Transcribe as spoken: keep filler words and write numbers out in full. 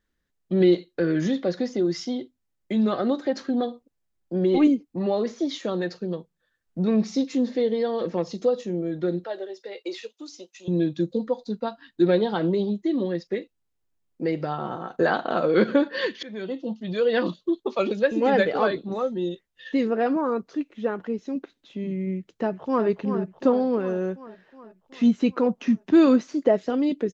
Mais euh, juste parce que c'est aussi une, un autre être humain. Mais Oui, moi aussi, je suis un être humain. Donc, si tu ne fais rien, enfin, si toi, tu me donnes pas de respect, et surtout si tu ne te comportes pas de manière à mériter mon respect, mais bah là, euh, je ne réponds plus de rien. Enfin, je sais pas si tu es ouais, mais d'accord en- avec moi, mais c'est vraiment un truc que j'ai l'impression que tu que t'apprends avec le temps. euh, Puis c'est quand tu peux aussi t'affirmer, parce